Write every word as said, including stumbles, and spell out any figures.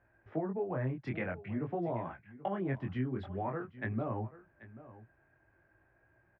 Affordable way to get a beautiful lawn. All you have to do is water and mow